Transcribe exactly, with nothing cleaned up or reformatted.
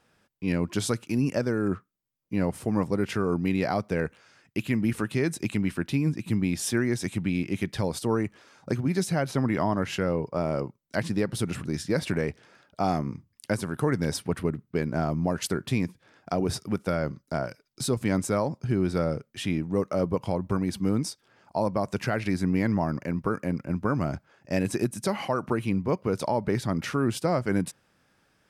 you know, just like any other, you know, form of literature or media out there. It can be for kids. It can be for teens. It can be serious. It could be, it could tell a story. Like we just had somebody on our show. Uh, actually, the episode just released yesterday. Um, as of recording this, which would have been uh, March thirteenth, uh, with with uh, uh, Sophie Ansel, who is a she wrote a book called Burmese Moons, all about the tragedies in Myanmar and Bur- and, and Burma, and it's it's it's a heartbreaking book, but it's all based on true stuff, and it's